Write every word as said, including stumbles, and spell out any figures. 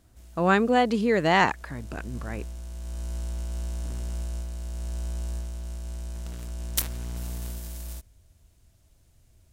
"Oh, I'm glad to hear that," cried Button-Bright.